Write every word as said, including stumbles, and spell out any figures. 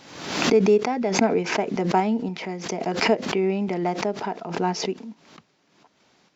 The data does not reflect the buying interest that occurred during the latter part of last week.